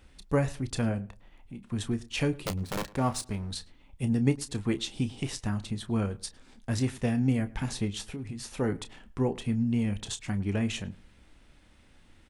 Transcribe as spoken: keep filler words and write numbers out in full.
His breath returned. It was with chokings and gaspings, in the midst of which he hissed out his words, as if their mere passage through his throat brought him near to strangulation.